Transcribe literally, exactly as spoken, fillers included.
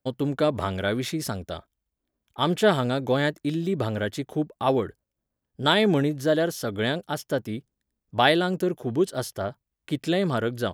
हांव तुमकां भांगराविशीं सांगतां. आमच्या हांगा गोंयांत इल्ली भांगराची खूब आवड. नाय म्हणीत जाल्यार सगळ्यांक आसता ती, बायलांक तर खुबूच आसता, कितलेंय म्हारग जावं